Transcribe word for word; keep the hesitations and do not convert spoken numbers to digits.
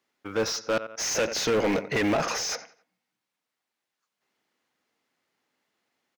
Vesta, Saturne et Mars.